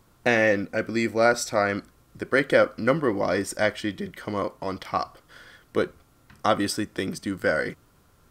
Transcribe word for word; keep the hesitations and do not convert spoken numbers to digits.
And I believe last time the breakout number-wise actually did come out on top, but obviously things do vary.